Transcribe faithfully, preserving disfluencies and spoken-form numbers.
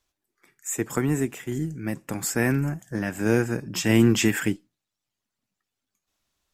Ses premiers écrits mettent en scène la veuve Jane Jeffrey.